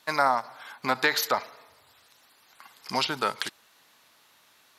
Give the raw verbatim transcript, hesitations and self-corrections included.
на, на текста. Може ли да кликнем?